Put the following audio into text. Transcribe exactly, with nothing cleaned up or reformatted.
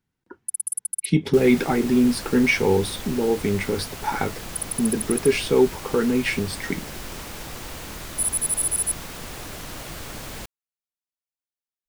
He played Eileen Scrimshaw's love interest Pat in the British soap "Coronation Street".